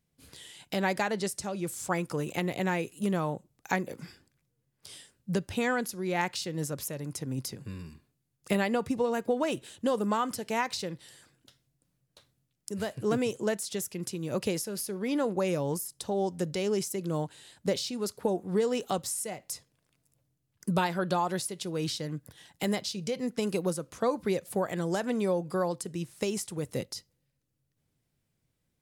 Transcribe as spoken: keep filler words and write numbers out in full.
And I got to just tell you frankly, and, and I, you know, I, the parents' reaction is upsetting to me too. Mm. And I know people are like, well, wait, no, the mom took action. Let, let me, let's just continue. Okay. So Serena Wales told the Daily Signal that she was, quote, really upset by her daughter's situation and that she didn't think it was appropriate for an eleven-year-old girl to be faced with it.